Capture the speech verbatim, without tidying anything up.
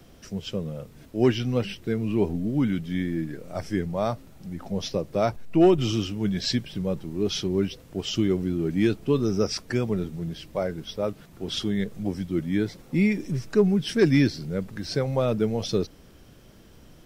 funcionando. Hoje nós temos orgulho de afirmar e constatar, todos os municípios de Mato Grosso hoje possuem ouvidoria, todas as câmaras municipais do estado possuem ouvidorias e ficamos muito felizes, né? Porque isso é uma demonstração